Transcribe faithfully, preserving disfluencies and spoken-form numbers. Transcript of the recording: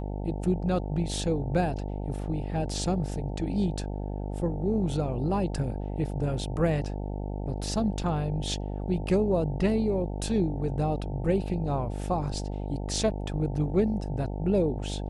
It would not be so bad if we had something to eat, for woes are lighter if there's bread. But sometimes we go a day or two without breaking our fast, except with the wind that blows.